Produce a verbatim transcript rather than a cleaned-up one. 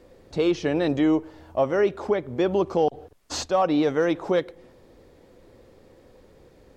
and do a very quick biblical study, a very quick